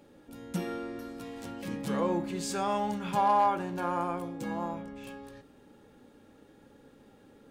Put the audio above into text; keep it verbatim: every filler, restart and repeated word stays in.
He broke his own heart in our wash.